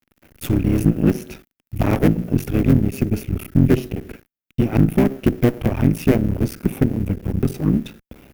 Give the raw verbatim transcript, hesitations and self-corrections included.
zu lesen ist: Warum ist regelmäßiges Lüften wichtig? Die Antwort gibt Doktor Hans-Jörn Moriske vom Umweltbundesamt.